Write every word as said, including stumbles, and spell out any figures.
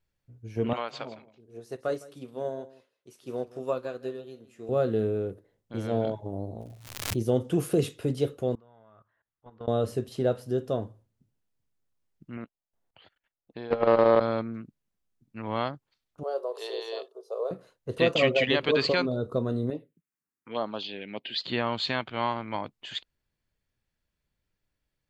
Je Ouais, ça, m'attends. Je sais pas, est-ce qu'ils vont, est-ce qu'ils vont pouvoir garder le rythme, tu vois, le, ils euh, ont, ils ont tout fait, je peux dire, pendant, pendant ce petit laps de temps. mm. Et euh, ouais. Ouais, donc c'est c'est un Et, peu ça, ouais. Et toi, et t'as tu, tu lis regardé un peu de quoi comme, scan? euh, comme animé? Ouais, moi j'ai moi tout ce qui est ancien un peu, hein, moi, tout ce